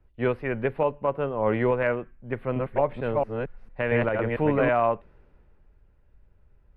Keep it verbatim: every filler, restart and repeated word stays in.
you'll see the default button, or you'll have different options, having like a full layout,